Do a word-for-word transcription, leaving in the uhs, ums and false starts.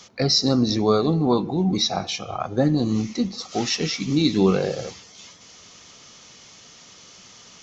Ass amezwaru n wayyur wis ɛecṛa, banent-d tqucac-nni d urar.